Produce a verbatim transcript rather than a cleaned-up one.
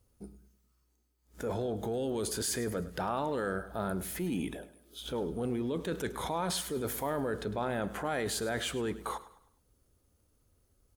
the whole goal was to save a dollar on feed. So when we looked at the cost for the farmer to buy on price, it actually